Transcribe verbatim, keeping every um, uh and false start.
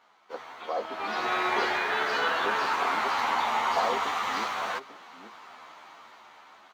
Das zweite Lied ist